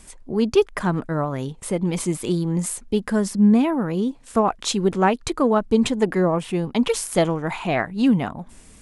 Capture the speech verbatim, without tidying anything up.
"We did come early," said Missus Eames, "because Mary thought she would like to go up into the girls' room and just settle her hair, you know."